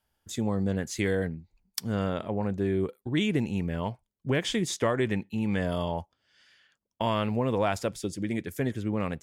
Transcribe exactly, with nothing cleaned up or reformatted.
two more minutes here, and uh, I wanted to read an email. We actually started an email on one of the last episodes that we didn't get to finish because we went on a